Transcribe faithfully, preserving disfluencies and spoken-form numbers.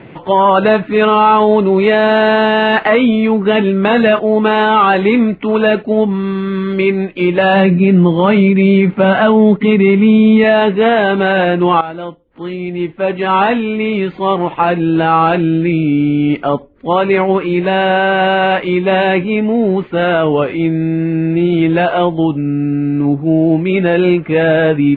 قال فرعون يا أيها الملأ ما علمت لكم من إله غيري فأوقد لي يا هامان على الطين فاجعل لي صرحا لعلي أطلع إلى إله موسى وإني لأظنه من الكاذبين.